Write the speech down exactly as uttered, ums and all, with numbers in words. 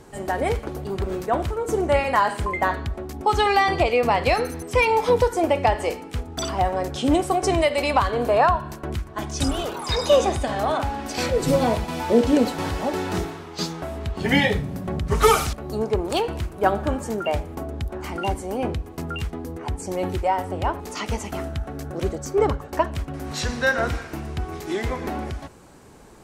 준다는 임금님 명품 침대 나왔습니다. 포졸란 게르마늄 생황토 침대까지 다양한 기능성 침대들이 많은데요. 아침이 상쾌해졌어요. 참 좋아요. 어디에 좋아요? 힘이 불끈! 임금님 명품 침대. 달라진 아침을 기대하세요. 자기야 자기야, 우리도 침대 바꿀까? 침대는 임금